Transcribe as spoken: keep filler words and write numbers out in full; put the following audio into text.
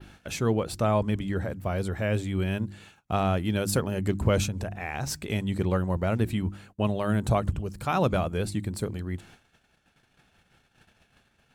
not sure what style maybe your advisor has you in, uh, you know, it's certainly a good question to ask, and you can learn more about it. If you want to learn and talk with Kyle about this, you can certainly reach